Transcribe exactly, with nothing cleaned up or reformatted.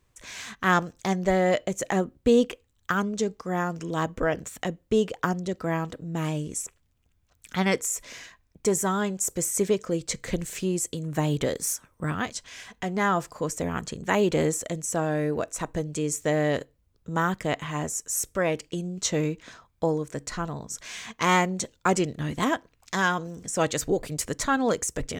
Um, and the it's a big underground labyrinth, a big underground maze. And it's designed specifically to confuse invaders, right? And now, of course, there aren't invaders. And so what's happened is the market has spread into all of the tunnels. And I didn't know that. Um, so I just walk into the tunnel expecting